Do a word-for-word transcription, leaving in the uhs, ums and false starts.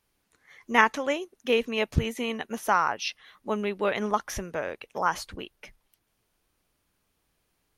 Natalie gave me a pleasing massage when we were in Luxembourg last week.